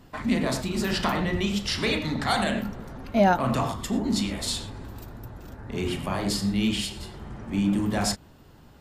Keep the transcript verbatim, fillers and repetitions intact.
mir, dass diese Steine nicht schweben können. Ja. Und doch tun sie es. Ich weiß nicht, wie du das